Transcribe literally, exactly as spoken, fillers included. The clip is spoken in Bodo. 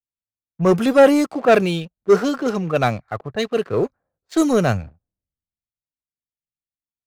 मोब्लिबारि कुकारनि गोहो गोहोम गोनां आखुथायफोरखौ सोमोनाङो!